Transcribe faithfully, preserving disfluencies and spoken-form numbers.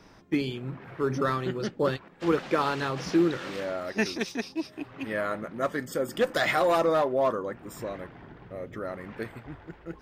theme for Drowning was playing, it would have gotten out sooner. Yeah, cause, yeah, nothing says, get the hell out of that water, like the Sonic uh, Drowning theme.